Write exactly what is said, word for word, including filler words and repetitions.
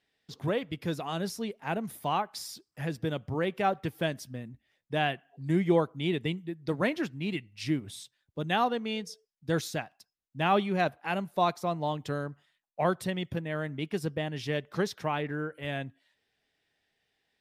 It's great because honestly, Adam Fox has been a breakout defenseman that New York needed. They, the Rangers needed juice, but now that means they're set. Now you have Adam Fox on long-term, Artemi Panarin, Mika Zibanejad, Chris Kreider, and